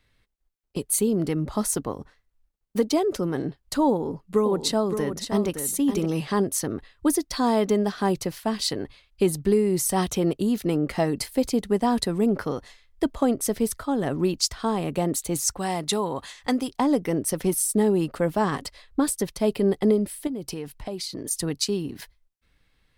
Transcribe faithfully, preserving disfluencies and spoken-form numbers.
It seemed impossible. The gentleman, tall, broad-shouldered, broad and exceedingly and... handsome, was attired in the height of fashion, his blue satin evening coat fitted without a wrinkle, the points of his collar reached high against his square jaw, and the elegance of his snowy cravat must have taken an infinity of patience to achieve.